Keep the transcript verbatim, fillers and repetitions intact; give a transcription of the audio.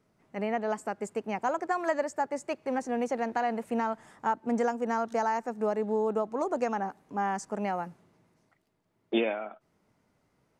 Dan ini adalah statistiknya. Kalau kita melihat dari statistik Timnas Indonesia dan Thailand di final uh, menjelang final Piala A F F dua ribu dua puluh, bagaimana Mas Kurniawan? Ya,